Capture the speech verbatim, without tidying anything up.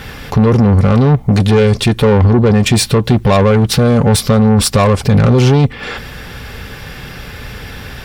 konurnú hranu, kde tieto hrubé nečistoty plávajúce ostanú stále v tej nádrži.